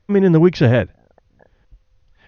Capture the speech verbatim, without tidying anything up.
coming in the weeks ahead.